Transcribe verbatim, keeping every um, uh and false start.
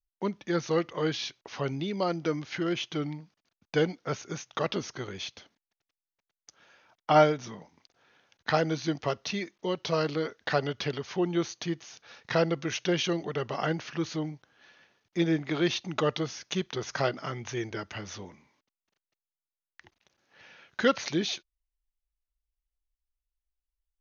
Und ihr sollt euch vor niemandem fürchten, denn es ist Gottes Gericht. Also, keine Sympathieurteile, keine Telefonjustiz, keine Bestechung oder Beeinflussung. In den Gerichten Gottes gibt es kein Ansehen der Person. Kürzlich